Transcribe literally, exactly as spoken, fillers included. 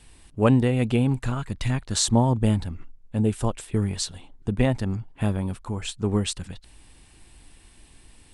One day a gamecock attacked a small bantam, and they fought furiously, the bantam having, of course, the worst of it.